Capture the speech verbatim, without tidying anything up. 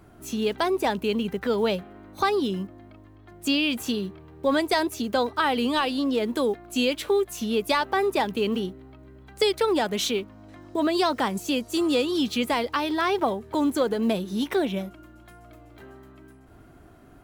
企业颁奖典礼的各位，欢迎！即日起，我们将启动二零二一年度杰出企业家颁奖典礼。最重要的是，我们要感谢今年一直在 iLevel 工作的每一个人。